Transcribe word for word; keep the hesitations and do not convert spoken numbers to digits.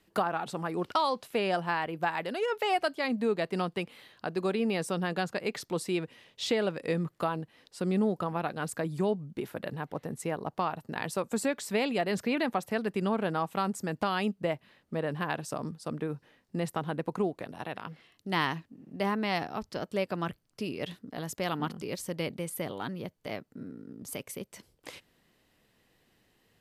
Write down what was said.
karlar som har gjort allt fel här i världen och jag vet att jag inte duger till någonting, att du går in i en sån här ganska explosiv självömkan som ju nog kan vara ganska jobbig för den här potentiella partnern. Så försök svälja den, skriv den fast hellre till norrarna och frans, men ta inte det med den här som, som du nästan hade på kroken där redan. Nej, det här med att, att leka martyr eller spela martyr, mm. så det, det är sällan jättesexigt.